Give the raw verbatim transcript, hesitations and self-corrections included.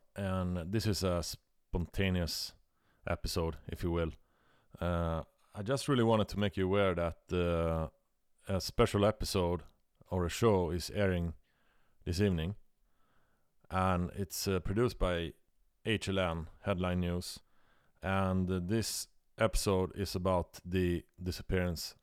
and this is a spontaneous episode, if you will. Uh, I just really wanted to make you aware that uh, a special episode or a show is airing this evening, and it's uh, produced by H L N, Headline News, and uh, this episode is about the disappearance